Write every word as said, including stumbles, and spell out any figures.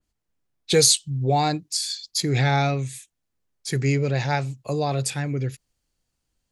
just want to have to be able to have a lot of time with their